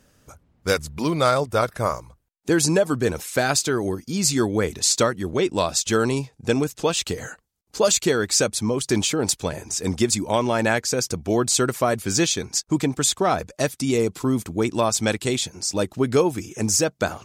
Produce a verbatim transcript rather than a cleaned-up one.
That's Blue Nile dot com. There's never been a faster or easier way to start your weight loss journey than with PlushCare. PlushCare accepts most insurance plans and gives you online access to board-certified physicians who can prescribe F D A-approved weight loss medications like Wegovy and Zepbound